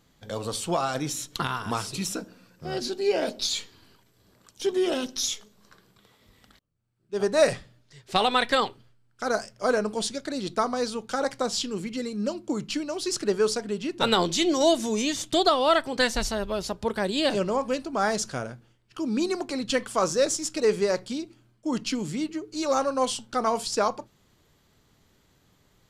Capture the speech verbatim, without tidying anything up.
Elza Soares, ah, uma sim. artista. É Juliette. Juliette. D V D? Fala, Marcão. Cara, olha, não consigo acreditar, mas o cara que tá assistindo o vídeo, ele não curtiu e não se inscreveu, você acredita? Ah, não, de novo isso? Toda hora acontece essa, essa porcaria? Eu não aguento mais, cara. Acho que o mínimo que ele tinha que fazer é se inscrever aqui, curtir o vídeo e ir lá no nosso canal oficial pra